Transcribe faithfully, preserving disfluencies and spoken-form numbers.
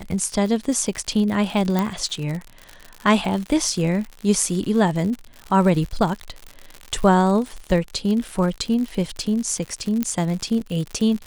instead of the sixteen I had last year. I have this year, you see, eleven, already plucked, twelve, thirteen, fourteen, fifteen, sixteen, seventeen, eighteen,